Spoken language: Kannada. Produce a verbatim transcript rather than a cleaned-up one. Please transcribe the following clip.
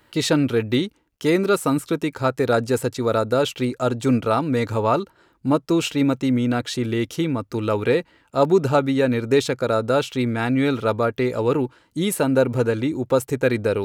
ಕಿಶನ್ ರೆಡ್ಡಿ, ಕೇಂದ್ರ ಸಂಸ್ಕೃತಿ ಖಾತೆ ರಾಜ್ಯ ಸಚಿವರಾದ ಶ್ರೀ ಅರ್ಜುನ್ ರಾಮ್ ಮೇಘವಾಲ್ ಮತ್ತು ಶ್ರೀಮತಿ ಮೀನಾಕ್ಷಿ ಲೇಖಿ ಮತ್ತು ಲೌವ್ರೆ, ಅಬುಧಾಬಿಯ ನಿರ್ದೇಶಕರಾದ ಶ್ರೀ ಮ್ಯಾನ್ಯುಯಲ್ ರಬಾಟೆ ಅವರು ಈ ಸಂದರ್ಭದಲ್ಲಿ ಉಪಸ್ಥಿತರಿದ್ದರು.